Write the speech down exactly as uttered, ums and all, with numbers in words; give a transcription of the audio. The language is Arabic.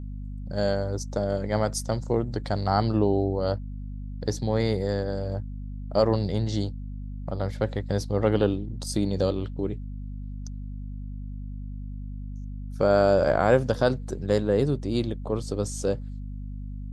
آه، است- جامعة ستانفورد كان عامله آه، اسمه ايه آه، ارون انجي، ولا مش فاكر كان اسمه الراجل الصيني ده ولا الكوري. فعارف دخلت لا- لقيته تقيل الكورس، بس